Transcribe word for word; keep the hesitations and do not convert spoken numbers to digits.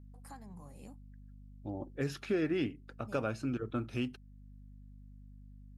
하는 거예요? 어, 에스큐엘이 아까 네. 말씀드렸던 데이터